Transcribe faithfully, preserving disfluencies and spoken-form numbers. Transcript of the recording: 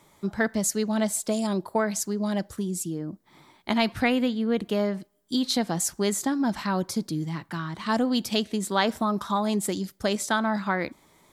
purpose. We want to stay on course. We want to please you. And I pray that you would give each of us wisdom of how to do that, God. How do we take these lifelong callings that you've placed on our heart